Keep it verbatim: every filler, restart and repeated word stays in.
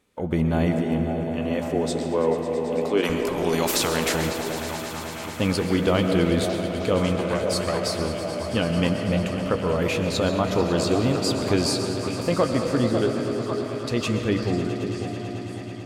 There will be Navy and, and Air Force as well, including all the officer entry. The things that we don't do is go into that space of, you know, men- mental preparation so much, or resilience, because I think I'd be pretty good at teaching people